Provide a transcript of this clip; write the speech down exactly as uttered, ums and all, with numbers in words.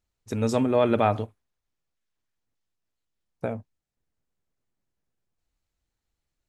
النظام اللي هو اللي بعده. تمام.